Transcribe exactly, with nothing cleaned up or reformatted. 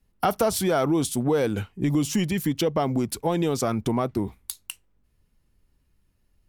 After suya roast well, e go sweet if you chop am with onions and tomato.